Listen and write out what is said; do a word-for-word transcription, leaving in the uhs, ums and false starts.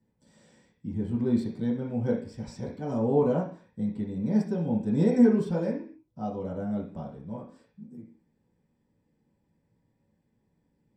Y Jesús le dice, créeme mujer, que se acerca la hora en que ni en este monte ni en Jerusalén adorarán al Padre, ¿no?